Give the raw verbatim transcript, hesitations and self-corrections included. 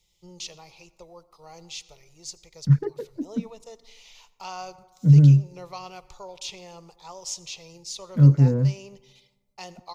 and I hate the word grunge, but I use it because people are familiar with it. Uh, thinking mm-hmm. Nirvana, Pearl Jam, Alice in Chains, sort of okay. in that vein. And